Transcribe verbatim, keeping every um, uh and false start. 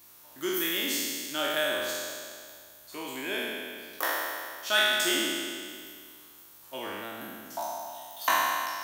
The good thing is, no catalyst. So all we do, shake the tin. Already done that.